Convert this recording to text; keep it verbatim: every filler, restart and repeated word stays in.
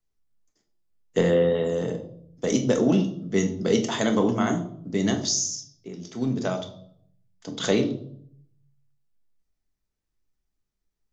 آه بقيت بقول ب... بقيت احيانا بقول معاه بنفس التون بتاعته. انت متخيل؟